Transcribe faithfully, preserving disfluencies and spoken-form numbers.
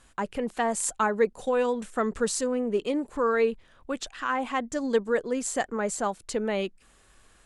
I confess I recoiled from pursuing the inquiry which I had deliberately set myself to make.